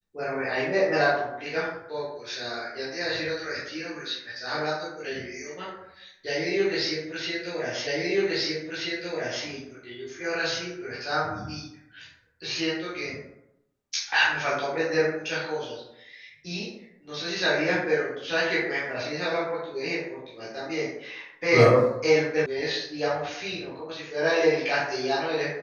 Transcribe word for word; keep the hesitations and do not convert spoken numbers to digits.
Bueno, me- ahí me, me la complicas un poco, o sea, ya te iba a decir otro destino, pero si me estás hablando por el idioma, ya yo digo que cien por ciento Brasil, ya yo digo que cien por ciento Brasil, porque yo fui a Brasil, pero estaba muy niño. Siento que ah, me faltó aprender muchas cosas. Y no sé si sabías, pero tú sabes que pues en Brasil se habla portugués y en Portugal también, pero Claro. el, el portugués, digamos, fino, como si fuera el, el castellano del español.